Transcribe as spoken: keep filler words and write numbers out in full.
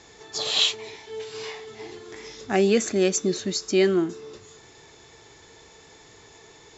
а если я снесу стену